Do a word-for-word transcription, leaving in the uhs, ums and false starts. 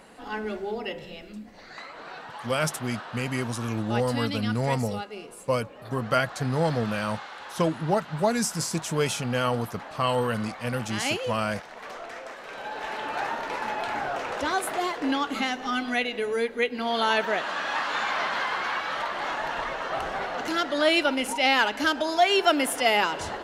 I rewarded him. Last week, maybe it was a little warmer than normal, like but we're back to normal now. So what what is the situation now with the power and the energy hey? supply? Does that not have "I'm ready to root" written all over it? I can't believe I missed out. I can't believe I missed out.